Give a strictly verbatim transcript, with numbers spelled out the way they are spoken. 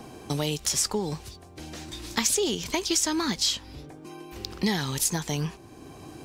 On the way to school. I see. Thank you so much. No, it's nothing.